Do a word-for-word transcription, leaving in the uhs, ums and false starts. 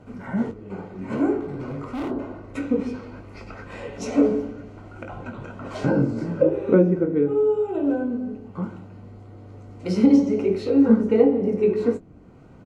Vas-y, refais-le. Oh là là. J'ai dit quelque chose, parce qu'elle me dit quelque chose.